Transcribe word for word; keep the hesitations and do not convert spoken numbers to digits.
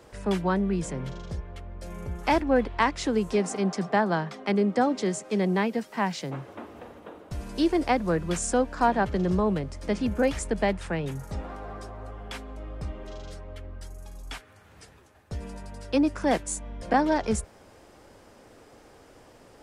for one reason. Edward actually gives in to Bella and indulges in a night of passion. Even Edward was so caught up in the moment that he breaks the bed frame. In Eclipse, Bella is